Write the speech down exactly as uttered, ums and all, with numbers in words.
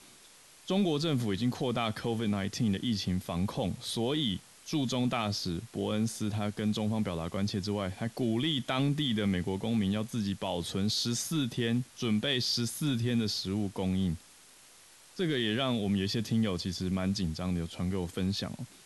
中国政府已经扩大 COVID 十九 的疫情防控，所以驻中大使伯恩斯他跟中方表达关切之外，还鼓励当地的美国公民要自己保存十四天，准备十四天的食物供应。这个也让我们有些听友其实蛮紧张的，有传给我分享哦。